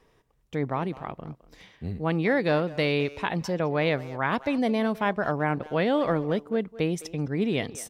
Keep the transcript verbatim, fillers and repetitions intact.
Lewy body problem. Mm. One year ago, they patented a way of wrapping the nanofiber around oil or liquid-based ingredients.